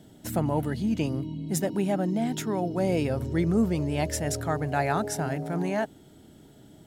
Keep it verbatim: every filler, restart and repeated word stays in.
from overheating is that we have a natural way of removing the excess carbon dioxide from the atmosphere.